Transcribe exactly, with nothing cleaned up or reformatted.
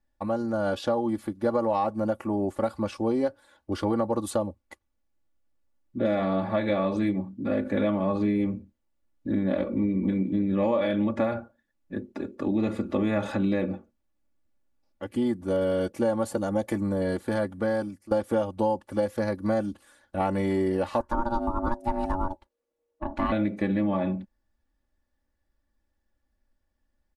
عملنا شوي في الجبل وقعدنا ناكله فراخ مشوية، وشوينا برضو سمك. ده حاجة عظيمة، ده كلام عظيم. من من من روائع المتعة الت- الوجودة في الطبيعة خلابة. أكيد. آه، تلاقي مثلا أماكن آه، فيها جبال، تلاقي فيها هضاب، تلاقي فيها جمال، يعني حتى برضه مغامرات جميلة برضه. تعالى نتكلموا عن